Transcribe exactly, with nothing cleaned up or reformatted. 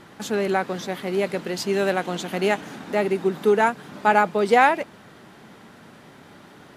caso de la consejería que presido, de la Consejería de Agricultura, para apoyar